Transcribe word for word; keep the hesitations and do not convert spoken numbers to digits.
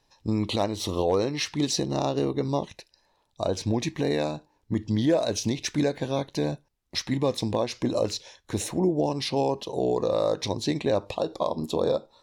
ein kleines Rollenspielszenario gemacht, als Multiplayer, mit mir als Nichtspielercharakter, spielbar zum Beispiel als Cthulhu One-Shot oder John Sinclair Pulp-Abenteuer.